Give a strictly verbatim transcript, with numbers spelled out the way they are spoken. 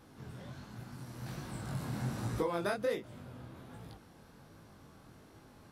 Comandante.